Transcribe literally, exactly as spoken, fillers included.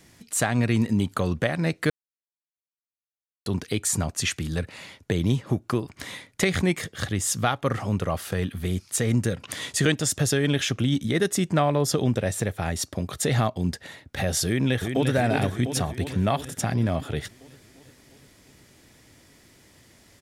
Die Sängerin Nicole Bernecker und Ex-Nazi-Spieler Benny Huckel. Technik Chris Weber und Raphael W. Zender. Sie können das persönlich schon gleich jederzeit nachlesen unter s r f eins punkt c h und persönlich oder dann auch heute Abend nach der zehn Uhr Nachricht.